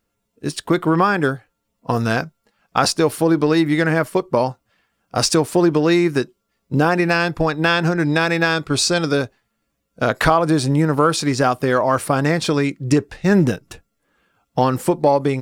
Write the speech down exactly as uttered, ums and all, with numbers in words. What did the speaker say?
Just a quick reminder on that. I still fully believe you're going to have football. I still fully believe that ninety-nine point nine nine nine percent of the uh, colleges and universities out there are financially dependent on football being